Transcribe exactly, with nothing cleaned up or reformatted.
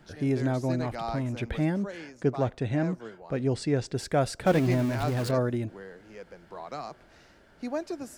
He is now going off to play in Japan. Good luck to him, but you'll see us discuss cutting him, and he has already. Where he had been brought up, he went to the